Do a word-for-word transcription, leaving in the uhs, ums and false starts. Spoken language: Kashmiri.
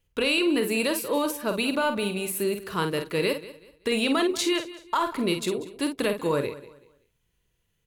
پریم نذیرس اوس حبیبہ بیوی سۭتۍ خانٛدر کٔرِتھ تہٕ یِمن چھِ اکھ نیٚچُو تہٕ ترٛےٚ کورِ۔